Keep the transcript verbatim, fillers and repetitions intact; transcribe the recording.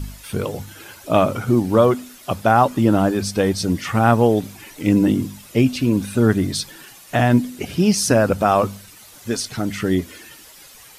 Phil, uh, who wrote about the United States and traveled in the eighteen thirties. And he said about this country,